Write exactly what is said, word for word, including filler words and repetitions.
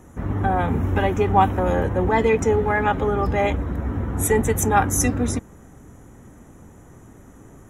Um, but I did want the, the weather to warm up a little bit. Since it's not super, super